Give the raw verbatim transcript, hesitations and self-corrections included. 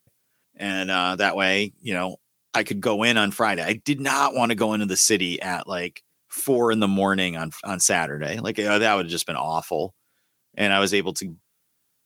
And uh, that way, you know, I could go in on Friday. I did not want to go into the city at like four in the morning on, on Saturday. Like uh, that would have just been awful. And I was able to